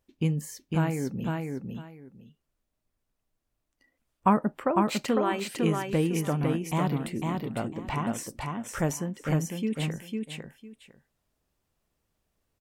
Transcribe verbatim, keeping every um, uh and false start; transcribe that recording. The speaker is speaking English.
inspire me. Inspire me. Our approach, our approach to life to is life based is on based our attitude, attitude about the past, about the past present, present, and future. And future.